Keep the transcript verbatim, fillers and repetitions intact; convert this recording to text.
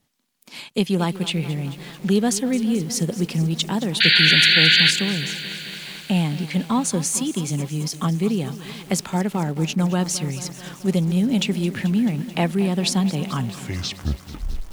If you like what you're hearing, leave us a review so that we can reach others with these inspirational stories. And you can also see these interviews on video as part of our original web series, with a new interview premiering every other Sunday on Facebook.